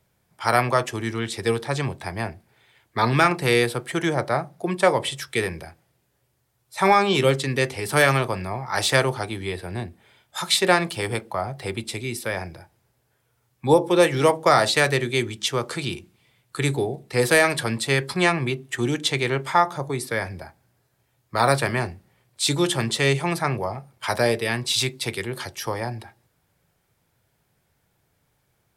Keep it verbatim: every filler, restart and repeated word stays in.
바람과 조류를 제대로 타지 못하면 망망대해에서 표류하다 꼼짝없이 죽게 된다. 상황이 이럴진데 대서양을 건너 아시아로 가기 위해서는 확실한 계획과 대비책이 있어야 한다. 무엇보다 유럽과 아시아 대륙의 위치와 크기, 그리고 대서양 전체의 풍향 및 조류 체계를 파악하고 있어야 한다. 말하자면 지구 전체의 형상과 바다에 대한 지식 체계를 갖추어야 한다.